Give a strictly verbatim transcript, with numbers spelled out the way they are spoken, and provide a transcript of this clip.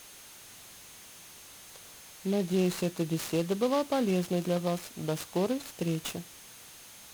Надеюсь, эта беседа была полезной для вас. До скорой встречи!